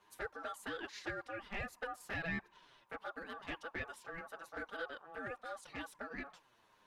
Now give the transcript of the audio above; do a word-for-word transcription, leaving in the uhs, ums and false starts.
The massage shelter has been set up for people impacted by the storms of this rapid northwest aspirant.